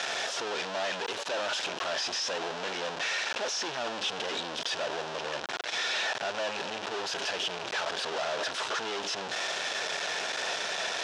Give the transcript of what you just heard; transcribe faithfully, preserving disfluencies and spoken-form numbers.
thought in mind that if their asking price is, say, one million, let's see how we can get you to that one million. And then the importance of taking capital out, of creating